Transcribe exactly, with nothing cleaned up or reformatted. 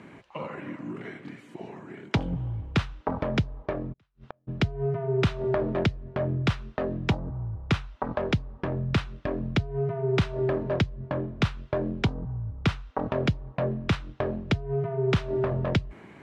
Are you ready for it?